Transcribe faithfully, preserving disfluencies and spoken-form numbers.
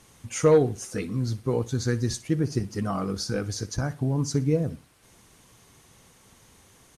Troll Things brought us a distributed denial of service attack once again.